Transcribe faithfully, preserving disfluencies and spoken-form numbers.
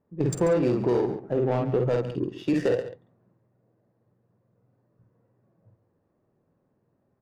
"Before you go, I want to hug you," she said.